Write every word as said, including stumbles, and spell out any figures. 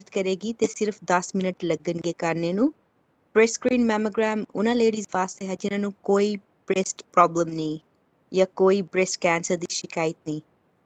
करेगी ते सिर्फ दस मिनट लगणगे करने नू। ब्रेस्ट स्क्रीन मैमोग्राम उन्हां लेडीज वास्ते है जिन्हां नू कोई ब्रेस्ट प्रॉब्लम नहीं या कोई ब्रेस्ट कैंसर दी शिकायत नहीं।